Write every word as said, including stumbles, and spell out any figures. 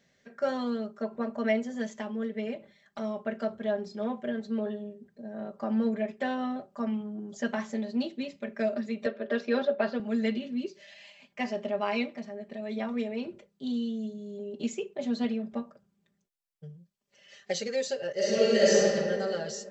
Que, que quan comences està molt bé uh, perquè aprens, no? Aprens molt uh, com moure-te, com se passen els nervis, perquè la interpretació se passa molt de nervis, que se treballen, que s'han de treballar, òbviament, i, i sí, això seria un poc. Mm-hmm. Això que dius és molt interessant, de les